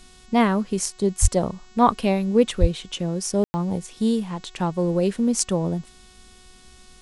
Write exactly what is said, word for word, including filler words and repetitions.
Now he stood still, not caring which way she chose, so long as he had to travel away from his stall and